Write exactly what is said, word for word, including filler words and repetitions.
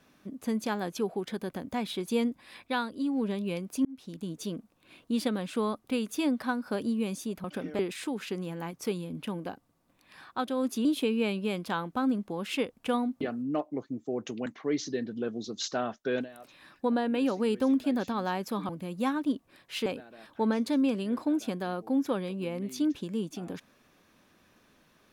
增加了救护车的等待时间，让医务人员精疲力尽。医生们说，对健康和医院系统准备是数十年来最严重的。澳洲疾医学院院长邦宁博士中，我们没有为冬天的到来做好的压力，是我们正面临空前的工作人员精疲力尽的。